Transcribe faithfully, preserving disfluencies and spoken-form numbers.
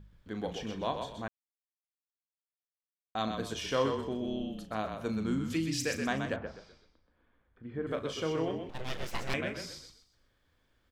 been watching a lot. My, um, there's a show called uh, The Movies That Made Us. Have you heard about the show at all? Made Us?